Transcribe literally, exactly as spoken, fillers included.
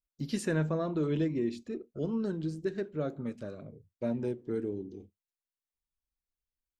İki sene falan da öyle geçti. Onun öncesi de hep rock metal abi. Ben de hep böyle oldu.